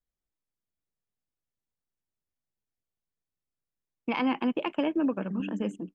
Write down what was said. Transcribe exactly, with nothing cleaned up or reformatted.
لا، انا انا في اكلات ما بجربهاش اساسا.